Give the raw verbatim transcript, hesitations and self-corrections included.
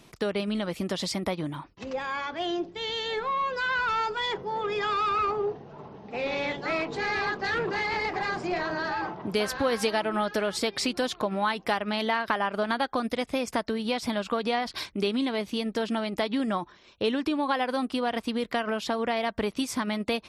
Tore, mil novecientos sesenta y uno. Día veintiuno de julio, qué fecha tan desgraciada. Después llegaron otros éxitos como Ay Carmela, galardonada con trece estatuillas en los Goyas de mil novecientos noventa y uno. El último galardón que iba a recibir Carlos Saura era precisamente